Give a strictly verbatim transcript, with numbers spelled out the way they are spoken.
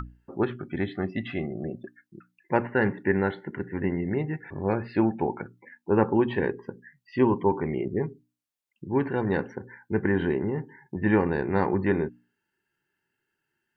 ось поперечного сечения меди. Подставим теперь наше сопротивление меди в силу тока. Тогда получается, сила тока меди будет равняться напряжение, деленное на удельное